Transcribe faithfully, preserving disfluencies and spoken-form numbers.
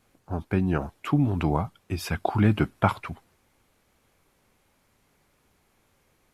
en peignant tout mon doigt, et ça coulait de partout.